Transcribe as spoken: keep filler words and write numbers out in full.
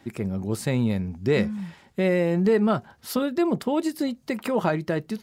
券がごせんえんで、うんえー、でまあそれでも当日行って今日入りたいって言っ